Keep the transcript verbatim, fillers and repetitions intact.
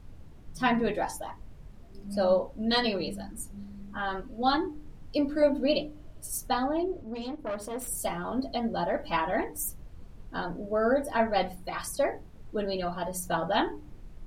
Time to address that. So many reasons. Um, one, improved reading. Spelling reinforces sound and letter patterns. Um, words are read faster when we know how to spell them.